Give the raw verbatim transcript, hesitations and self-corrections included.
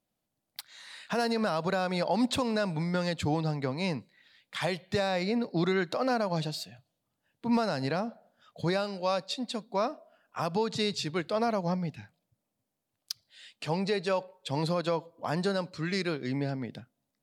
하나님은 아브라함이 엄청난 문명의 좋은 환경인 갈대아인 우르를 떠나라고 하셨어요. 뿐만 아니라 고향과 친척과 아버지의 집을 떠나라고 합니다. 경제적, 정서적 완전한 분리를 의미합니다.